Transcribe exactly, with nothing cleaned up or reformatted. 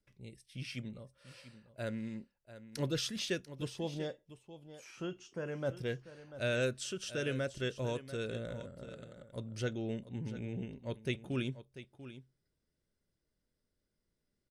nie jest ci zimno. Um, um, odeszliście dosłownie, dosłownie trzy cztery metry, trzy cztery metry od, od, od brzegu, od, brzegu, od tej kuli. Od tej kuli.